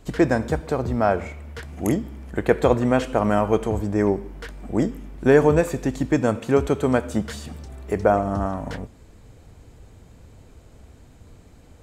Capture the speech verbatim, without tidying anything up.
Équipé d'un capteur d'image? Oui. Le capteur d'image permet un retour vidéo? Oui. L'aéronef est équipé d'un pilote automatique? Eh ben...